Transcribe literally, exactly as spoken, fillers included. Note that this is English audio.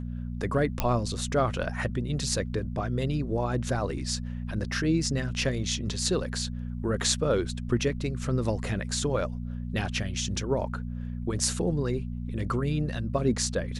The great piles of strata had been intersected by many wide valleys, and the trees, now changed into silex, were exposed, projecting from the volcanic soil, now changed into rock, whence formerly in a green and budding state,